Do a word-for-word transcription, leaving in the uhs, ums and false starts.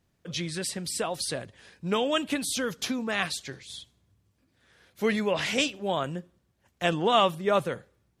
Jesus himself said, "No one can serve two masters, for you will hate one and love the other,